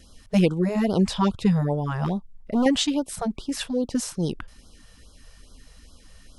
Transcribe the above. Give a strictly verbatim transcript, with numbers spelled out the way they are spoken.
They had read and talked to her a while, and then she had sunk peacefully to sleep.